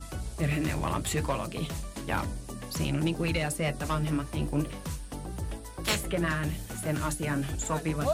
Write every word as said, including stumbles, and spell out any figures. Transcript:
perheneuvolan psykologi. Ja siinä on niin kuin idea se, että vanhemmat niin kuin keskenään sen asian sopivat